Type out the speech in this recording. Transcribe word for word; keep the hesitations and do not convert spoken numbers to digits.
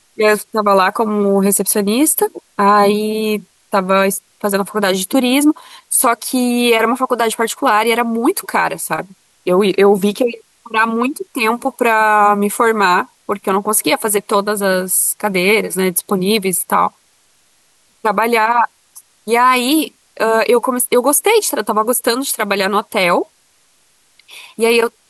Eu estava lá como recepcionista, aí estava fazendo a faculdade de turismo, só que era uma faculdade particular e era muito cara, sabe? Eu, eu vi que eu ia demorar muito tempo para me formar, porque eu não conseguia fazer todas as cadeiras, né, disponíveis e tal, trabalhar. E aí, ah, eu comecei, eu gostei de, tra- tava gostando de trabalhar no hotel, e aí eu